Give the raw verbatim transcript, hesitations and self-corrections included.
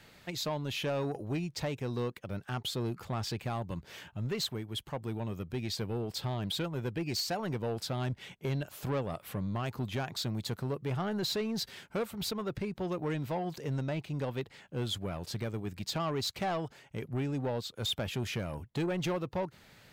On the show, we take a look at an absolute classic album, and this week was probably one of the biggest of all time, certainly the biggest selling of all time in Thriller from Michael Jackson. We took a look behind the scenes, heard from some of the people that were involved in the making of it as well. Together with guitarist Kel, it really was a special show. Do enjoy the podcast.